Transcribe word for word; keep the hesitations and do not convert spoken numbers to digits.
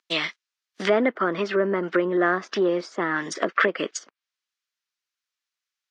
Then upon his remembering last year's sounds of crickets,